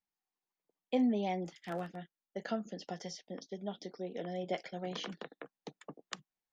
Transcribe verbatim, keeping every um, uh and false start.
In the end, however, the conference participants did not agree on any declaration.